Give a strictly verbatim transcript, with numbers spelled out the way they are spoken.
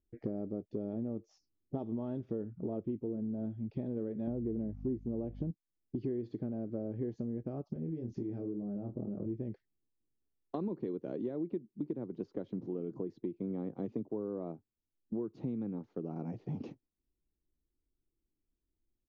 uh, but uh, I know it's top of mind for a lot of people in uh, in Canada right now, given our recent election. Be curious to kind of uh, hear some of your thoughts, maybe, and see how we line up on it. What do you think? I'm okay with that. Yeah, we could we could have a discussion politically speaking. I, I think we're uh, we're tame enough for that, I think.